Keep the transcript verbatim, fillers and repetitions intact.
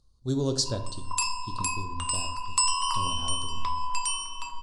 "We will expect you," he concluded emphatically, and went out of the room.